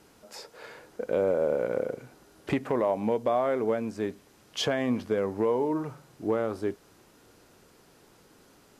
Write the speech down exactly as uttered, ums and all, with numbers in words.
Uh, people are mobile when they change their role, where they